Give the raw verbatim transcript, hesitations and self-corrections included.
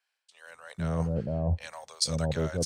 you're in right now, right now. and all those and other all guides.